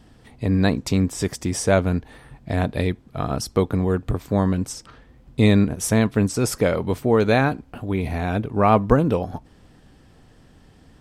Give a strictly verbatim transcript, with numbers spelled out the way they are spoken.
in nineteen sixty-seven at a uh, spoken word performance in San Francisco. Before that, we had Rob Brindle.